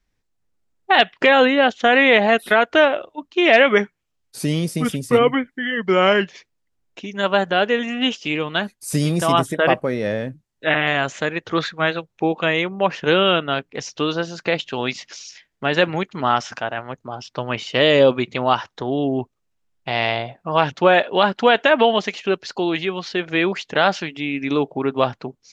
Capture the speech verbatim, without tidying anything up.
É, porque ali a série retrata o que era mesmo. Sim, sim, Os sim, sim. próprios Peaky Blinders. Que na verdade eles existiram, né? Sim, Então sim, a desse série, papo aí é. é, a série trouxe mais um pouco aí mostrando a- essa- todas essas questões. Mas é muito massa, cara. É muito massa. Thomas Shelby, tem o Arthur. É, o Arthur é, o Arthur é até bom, você que estuda psicologia, você vê os traços de, de loucura do Arthur.